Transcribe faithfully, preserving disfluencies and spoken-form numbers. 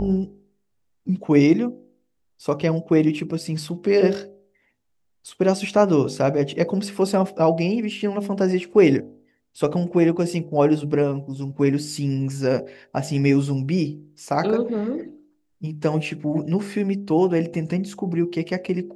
um, um coelho, só que é um coelho, tipo assim, super, super assustador, sabe? É, ti- é como se fosse uma- alguém vestindo uma fantasia de coelho. Só que é um coelho com, assim, com olhos brancos, um coelho cinza, assim, meio zumbi, saca? Uhum. Então, tipo, no filme todo, ele tentando descobrir o que que é aquele